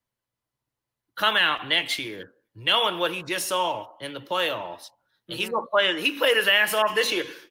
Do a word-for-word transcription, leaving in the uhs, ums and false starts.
come out next year knowing what he just saw in the playoffs. And he's gonna play. He played his ass off this year.